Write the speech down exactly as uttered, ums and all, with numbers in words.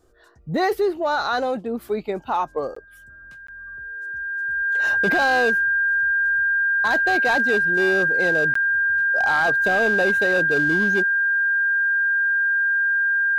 This is why I don't do freaking pop-ups. Because I think I just live in a, uh, some may say a delusion.